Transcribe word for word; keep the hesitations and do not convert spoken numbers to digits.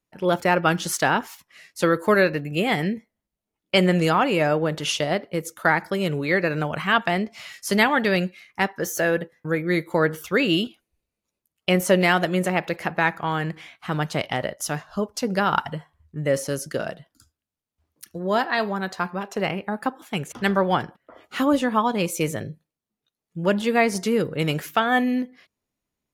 left out a bunch of stuff. So I recorded it again. And then the audio went to shit. It's crackly and weird. I don't know what happened. So now we're doing episode re-record three. And so now that means I have to cut back on how much I edit. So I hope to God this is good. What I want to talk about today are a couple things. Number one, how was your holiday season? What did you guys do? Anything fun?